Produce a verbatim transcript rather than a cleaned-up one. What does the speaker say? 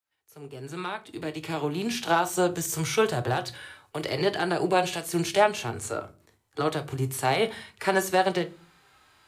Zum Gänsemarkt über die Karolinenstraße bis zum Schulterblatt und endet an der U-Bahn-Station Sternschanze. Laut der Polizei kann es während der